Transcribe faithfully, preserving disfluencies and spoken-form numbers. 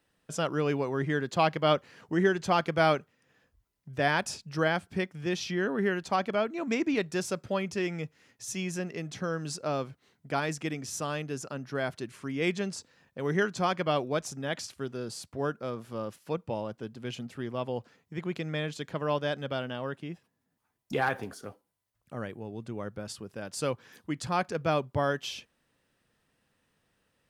That's not really what we're here to talk about. We're here to talk about that draft pick this year. We're here to talk about, you know, maybe a disappointing season in terms of guys getting signed as undrafted free agents. And we're here to talk about what's next for the sport of uh, football at the Division three level. You think we can manage to cover all that in about an hour, Keith? Yeah, I think so. All right, well, we'll do our best with that. So we talked about Bartch